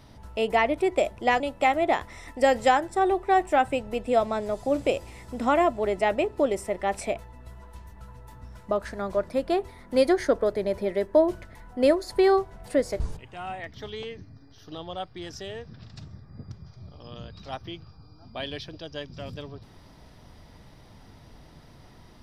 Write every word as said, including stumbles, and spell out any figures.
এই গাড়িটিতে লাগানো ক্যামেরা যা যান চালকরা ট্রাফিক বিধি অমান্য করবে ধরা পড়ে যাবে পুলিশের কাছে। বক্সনগর থেকে নিজস্ব প্রতিনিধির report, news view three sixty. এটা অ্যাকচুয়ালি সোনামুড়া পিএসএ ট্রাফিক ভায়োলেশনটা যাদের